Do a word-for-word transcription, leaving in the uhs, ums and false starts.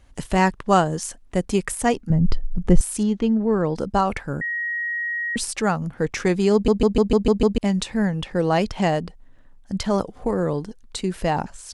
The fact was that the excitement of the seething world about her strung her trivial and turned her light head until it whirled too fast.